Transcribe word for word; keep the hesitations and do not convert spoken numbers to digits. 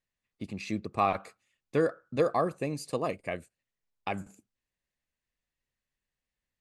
He can shoot the puck. There, there are things to like. I've, I've